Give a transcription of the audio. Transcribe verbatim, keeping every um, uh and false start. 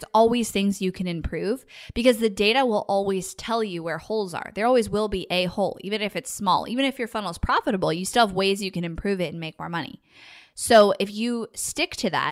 It's always things you can improve because the data will always tell you where holes are. There always will be a hole, even if it's small. Even if your funnel is profitable, you still have ways you can improve it and make more money. So if you stick to that,